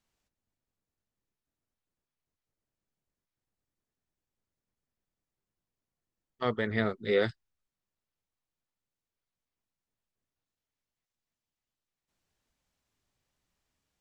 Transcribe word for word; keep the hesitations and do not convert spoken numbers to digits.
Oh, Ben Hill, iya.